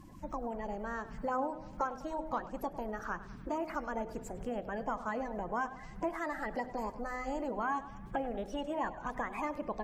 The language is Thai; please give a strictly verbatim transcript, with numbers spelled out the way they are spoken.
ไม่กังวลอะไรมากแล้วตอนที่ก่อนที่จะเป็นนะคะได้ทำอะไรผิดสังเกตมาหรือเปล่าคะอย่างแบบว่าได้ทานอาหารแปลกๆไหมหรือว่าไปอยู่ในที่ที่แบบอากาศแห้งผิดปก